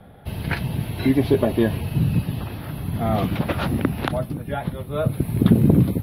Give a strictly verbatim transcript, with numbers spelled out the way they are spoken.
You can sit back there. Um, watching the jack goes up.